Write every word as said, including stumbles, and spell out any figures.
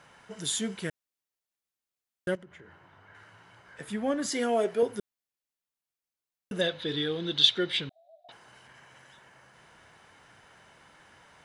the soup can temperature. If you want to see how I built the that video in the description.